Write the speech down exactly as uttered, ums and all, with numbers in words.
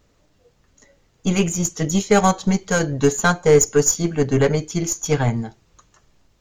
Il existe différentes méthodes de synthèse possibles de l'améthylstyrène.